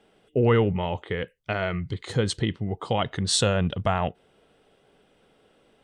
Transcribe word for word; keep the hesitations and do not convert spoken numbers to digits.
oil market um, because people were quite concerned about